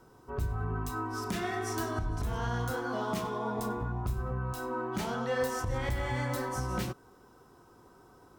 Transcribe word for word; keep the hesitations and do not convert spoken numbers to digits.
Spend some time alone, understand.